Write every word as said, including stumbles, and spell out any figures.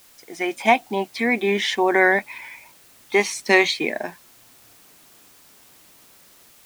is a technique to reduce shoulder dystocia.